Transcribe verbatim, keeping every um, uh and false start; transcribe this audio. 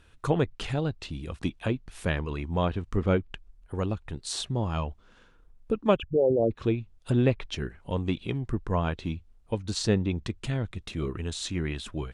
comicality of the ape family might have provoked a reluctant smile, but much more likely a lecture on the impropriety of descending to caricature in a serious work.